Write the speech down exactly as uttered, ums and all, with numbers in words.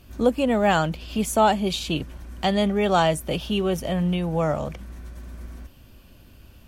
Looking around, he saw his sheep, and then realized that he was in a new world.